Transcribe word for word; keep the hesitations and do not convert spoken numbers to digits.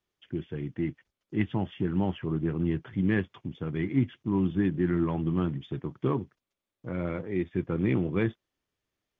que ça a été essentiellement sur le dernier trimestre où ça avait explosé dès le lendemain du sept octobre. Euh, et cette année, on reste